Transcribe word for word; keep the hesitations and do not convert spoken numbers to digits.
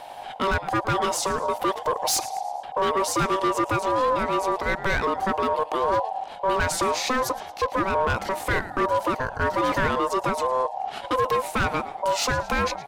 Alors propagation du fake news. Négocier avec les États-Unis ne résoudrait pas les problèmes du pays, mais la seule chose qui pourrait mettre fin aux différends entre l'Iran et les États-Unis était de faire du chantage